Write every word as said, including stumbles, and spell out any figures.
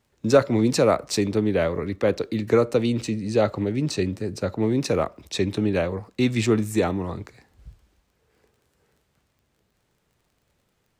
Giacomo vincerà centomila euro. Ripeto, il grattavinci di Giacomo è vincente, Giacomo vincerà centomila euro. E visualizziamolo anche.